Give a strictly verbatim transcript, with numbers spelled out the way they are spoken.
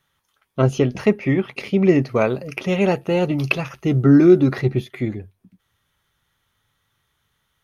Un ciel très pur, criblé d'étoiles, éclairait la terre d'une clarté bleue de crépuscule.